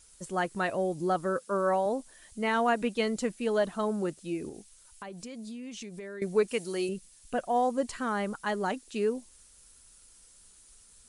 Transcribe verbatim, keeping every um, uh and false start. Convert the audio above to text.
like my old lover Earl. Now I begin to feel at home with you. I did use you very wickedly, but all the time I liked you.